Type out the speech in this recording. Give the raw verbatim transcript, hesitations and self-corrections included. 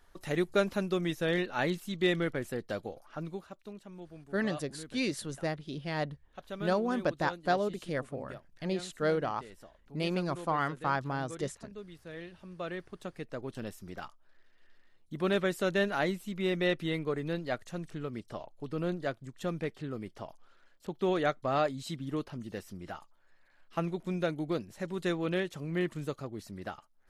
대륙간 탄도미사일 아이씨비엠을 발사했다고 한국 합동참모본부가 Vernon's excuse was that he had no one but that fellow to care for, and he strode off, naming a farm five miles distant. 탄도미사일 한 발을 포착했다고 전했습니다. 이번에 발사된 아이씨비엠의 비행거리는 약 천 킬로미터, 고도는 약 육천백 킬로미터, 속도 약 마하 이십이로 탐지됐습니다. 한국 군 당국은 세부 재원을 정밀 분석하고 있습니다.